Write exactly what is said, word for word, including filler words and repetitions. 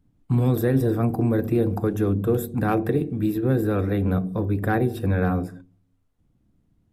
Molts d'ells es van convertir en coadjutors d'altri bisbes del regne o vicaris generals.